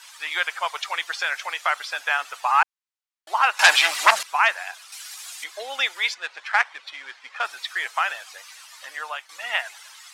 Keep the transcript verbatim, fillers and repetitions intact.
that you had to come up with twenty percent or twenty-five percent down to buy, a lot of times you won't buy that. The only reason it's attractive to you is because it's creative financing. And you're like, man,